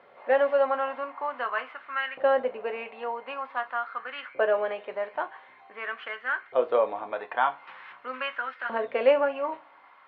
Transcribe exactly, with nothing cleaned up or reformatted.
ګرانو په دمنو لیدونکو د وایس اف امریکا د ډیو ریډیو دغه ساعته خبري خبرونه کې درته زیرم شهزاد او زه محمد اکرام لومبه تاسو ته هرکلی وایو